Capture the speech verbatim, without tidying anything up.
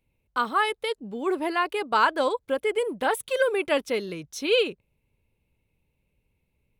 अहाँ एतेक बूढ़ भेला के बादो प्रतिदिन दश किलोमीटर चलि लैत छी?